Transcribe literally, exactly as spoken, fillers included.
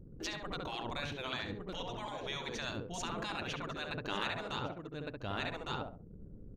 ചെയ്യപ്പെട്ട കോർപ്പറേഷനുകളെ പൊതുപണം ഉപയോഗിച്ച് സർക്കാർ രക്ഷപ്പെടുത്തേണ്ട കാര്യമെന്താ കാര്യമെന്താ